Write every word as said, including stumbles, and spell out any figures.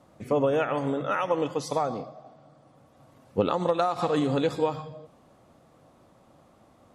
فضياعه من أعظم الخسران. والأمر الآخر أيها الإخوة